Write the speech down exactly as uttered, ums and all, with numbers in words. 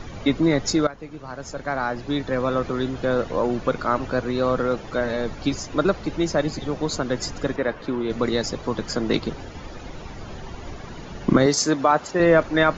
कितनी अच्छी बात है कि भारत सरकार आज भी ट्रैवल और टूरिज्म के ऊपर काम कर रही है और क- किस मतलब कितनी सारी चीज़ों को संरक्षित करके रखी हुई है बढ़िया से प्रोटेक्शन देके। मैं इस बात से अपने आप